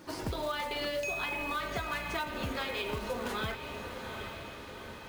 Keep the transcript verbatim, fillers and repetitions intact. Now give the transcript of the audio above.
Store ada, so ada macam-macam design and also macam